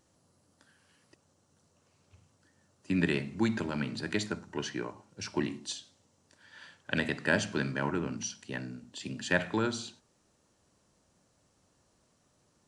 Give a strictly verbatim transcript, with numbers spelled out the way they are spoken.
Tindré vuit elements d'aquesta població escollits. En aquest cas podem veure doncs, que hi ha cinc cercles,